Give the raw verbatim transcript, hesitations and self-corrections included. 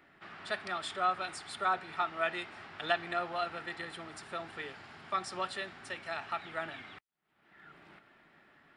Check me out on Strava and subscribe if you haven't already, and let me know what other videos you want me to film for you. Thanks for watching, take care, happy running.